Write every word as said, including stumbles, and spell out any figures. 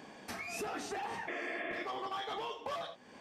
そして今の前がボンボン